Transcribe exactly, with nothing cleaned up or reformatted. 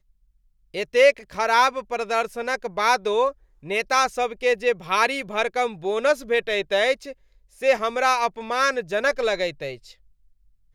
एतेक खराब प्रदर्शनक बादो नेतासभकेँ जे भारी भरकम बोनस भेटैत अछि से हमरा अपमानजनक लगैत अछि।